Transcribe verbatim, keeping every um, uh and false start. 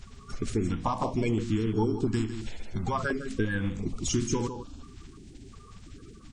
It's in the pop-up menu here. Go to the, go ahead and switch over